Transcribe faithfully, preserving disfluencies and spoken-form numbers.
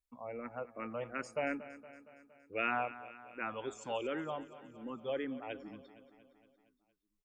آنلاین هستند و در واقع سوالا رو ما داریم از این